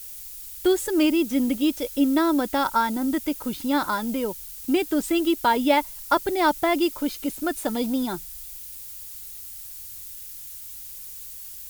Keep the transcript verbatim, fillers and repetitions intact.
तुस मेरी जिंदगी च इन्ना मता आनंद ते खुशियां आह्नदे ओ। में तुसें गी पाइयै अपने आपै गी खुशकिस्मत समझनी आं।